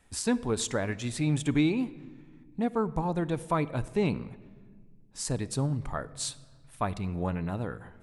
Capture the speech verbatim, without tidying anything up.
The simplest strategy seems to be never bother to fight a thing. Set its own parts, fighting one another